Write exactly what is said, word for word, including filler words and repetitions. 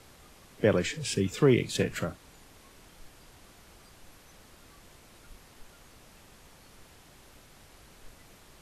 Bellish at c three, et cetera.